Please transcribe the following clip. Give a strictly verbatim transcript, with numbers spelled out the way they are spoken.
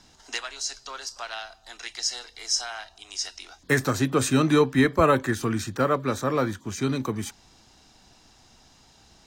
de varios sectores para enriquecer esa iniciativa. Esta situación dio pie para que solicitara aplazar la discusión en comisión.